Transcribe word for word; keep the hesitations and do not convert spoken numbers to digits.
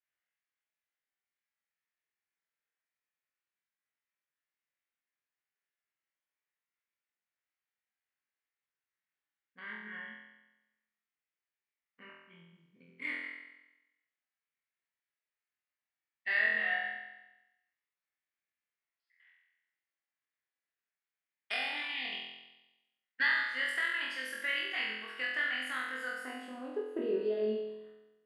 Uhum. Uhum. Aham. É. Não, justamente, eu super entendo, porque eu também sou uma pessoa que sente muito frio, e aí